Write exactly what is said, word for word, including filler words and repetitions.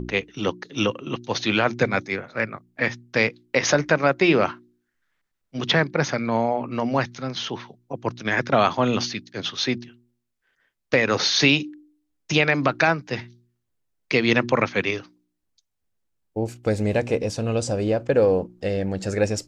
que, lo, lo, los posibles alternativas. Bueno, este, esa alternativa, muchas empresas no, no muestran sus oportunidades de trabajo en, los sitios, en sus sitios, pero sí tienen vacantes que vienen por referido. Uf, pues mira que eso no lo sabía, pero eh, muchas gracias